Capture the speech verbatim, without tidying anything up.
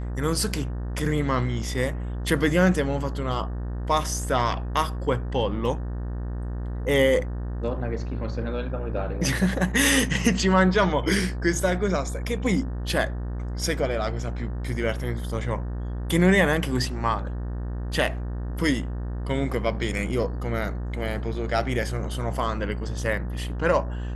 e non so che crema mise. Cioè praticamente avevamo fatto una pasta acqua e pollo e Donna, che schifo, sto andando da monetaria. e ci mangiamo questa cosa sta- che poi, cioè, sai qual è la cosa più, più divertente di tutto ciò? Che non era neanche così male. Cioè, poi comunque va bene, io come, come posso capire sono, sono fan delle cose semplici, però